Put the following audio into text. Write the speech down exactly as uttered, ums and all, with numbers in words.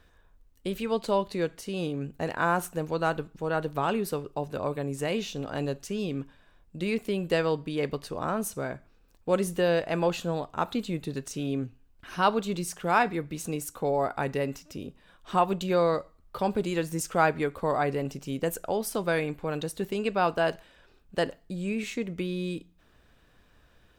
If you will talk to your team and ask them what are the, what are the values of, of the organization and the team, do you think they will be able to answer? What is the emotional aptitude to the team? How would you describe your business core identity? How would your competitors describe your core identity? That's also very important, just to think about that, that you should be